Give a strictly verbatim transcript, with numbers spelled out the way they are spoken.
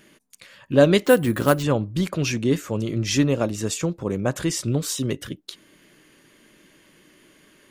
La méthode du gradient biconjugué fournit une généralisation pour les matrices non symétriques.